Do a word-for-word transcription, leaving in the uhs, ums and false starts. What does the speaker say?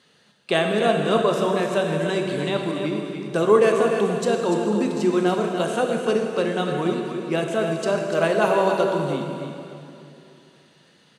Camera न बसवण्याचा निर्णय घेण्यापूर्वी दरोड्याचा तुमच्या कौटुंबिक जीवनावर कसा विपरीत परिणाम होईल याचा विचार करायला हवा होता तुम्ही.